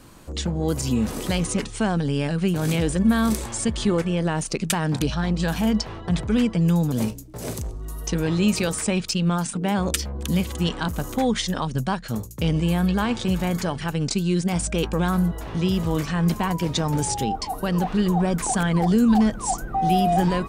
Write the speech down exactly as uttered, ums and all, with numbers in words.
towards you. Place it firmly over your nose and mouth. Secure the elastic band behind your head, and breathe in normally. To release your safety mask belt, lift the upper portion of the buckle. In the unlikely event of having to use an escape run, leave all hand baggage on the street. When the blue-red sign illuminates, leave the local